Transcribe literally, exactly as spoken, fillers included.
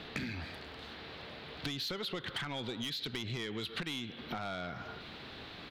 The service worker panel that used to be here was pretty uh,